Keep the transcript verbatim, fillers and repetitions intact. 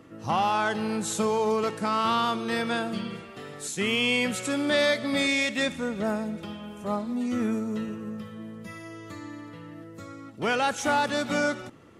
Heart and soul accompaniment seems to make me different from you. Well, I tried to book